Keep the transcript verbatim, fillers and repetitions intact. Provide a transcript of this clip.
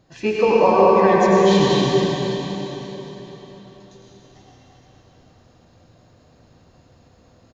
Fecal oral transmission.